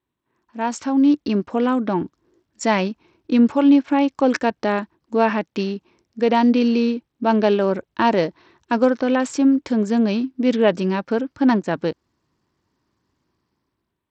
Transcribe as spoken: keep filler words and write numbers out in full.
राजथावनि इम्फलाव दं, जाय इम्फलनिफ्राय कलकाता, गुवाहाटी, गोदान दिल्ली, बांगाल'र आरो आगरतलासिम थोंजोङै बिरग्रा दिङाफोर फोनांजाबो।